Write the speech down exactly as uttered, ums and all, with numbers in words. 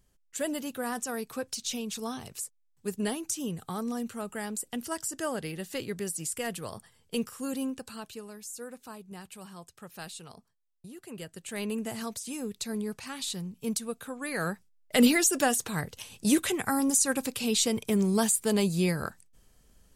Trinity grads are equipped to change lives. With nineteen online programs and flexibility to fit your busy schedule, including the popular Certified Natural Health Professional, you can get the training that helps you turn your passion into a career. And here's the best part. You can earn the certification in less than a year.